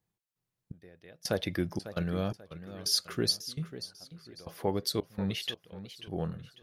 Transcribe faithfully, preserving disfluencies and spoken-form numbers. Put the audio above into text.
Der derzeitige Gouverneur Boris Christie hat es jedoch vorgezogen, nicht dort zu wohnen.